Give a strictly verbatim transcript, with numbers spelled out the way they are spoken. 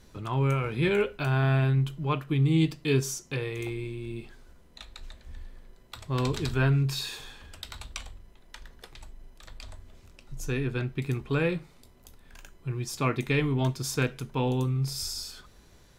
So now we are here, and what we need is a well event. Let's say event begin play. When we start the game, we want to set the bones